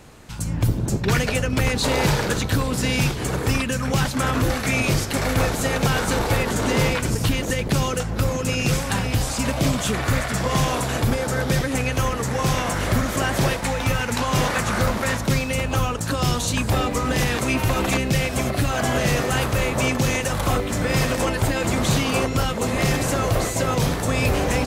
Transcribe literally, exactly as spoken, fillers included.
Wanna get a mansion, a jacuzzi, a theater to watch my movies, couple whips and lots of fantasy. The kids they call it Goonies. I see the future, crystal ball, mirror, mirror hanging on the wall. Who the fly white boy of the mall? Got your girlfriend screening all the calls. She bubbling, we fucking and you cuddling. Like baby, where the fuck you been? I wanna tell you she in love with him, so so we ain't